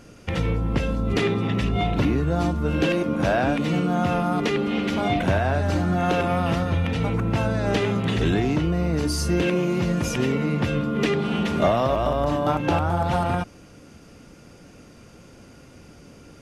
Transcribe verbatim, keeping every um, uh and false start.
You don't believe packing up, packing up. Believe me, it's easy. Oh, my.